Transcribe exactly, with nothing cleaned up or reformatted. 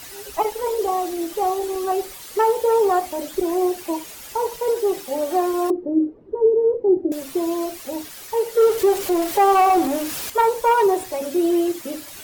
As when daring daylight, neither not for shelter, I send you surrounding, neither thinking shelter, I see you for fire, my bonus and easy.